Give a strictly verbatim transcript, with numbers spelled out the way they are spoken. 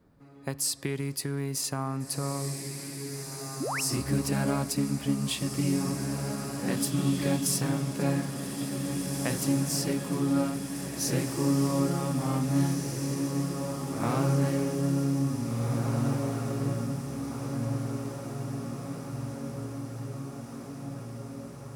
et Spiritui Sancto, sicut erat in principio, et nunc et semper, et in saecula saeculorum. Amen. Alleluia.